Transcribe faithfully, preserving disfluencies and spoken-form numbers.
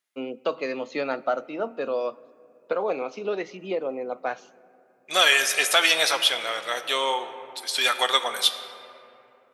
un toque de emoción al partido, pero, pero bueno, así lo decidieron en La Paz. No, es, está bien esa opción, la verdad. Yo estoy de acuerdo con eso.